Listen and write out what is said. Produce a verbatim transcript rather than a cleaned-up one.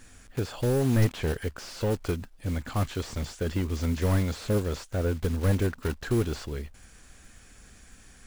His whole nature exulted in the consciousness that he was enjoying a service that had been rendered gratuitously.